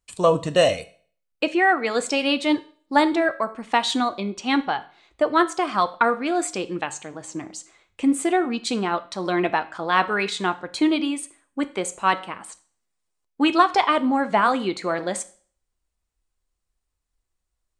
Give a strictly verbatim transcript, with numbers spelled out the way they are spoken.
flow today. If you're a real estate agent, lender, or professional in Tampa that wants to help our real estate investor listeners, consider reaching out to learn about collaboration opportunities with this podcast. We'd love to add more value to our list.